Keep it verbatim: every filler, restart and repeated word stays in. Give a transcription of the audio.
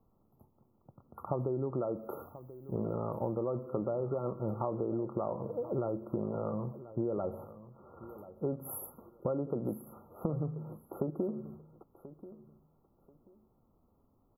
how they look like in uh, ontological diagram and how they look like in uh, real life. It's a little bit tricky.